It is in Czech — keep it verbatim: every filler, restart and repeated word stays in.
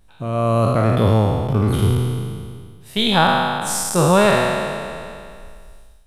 tady toho produsu. Fíha, z toho je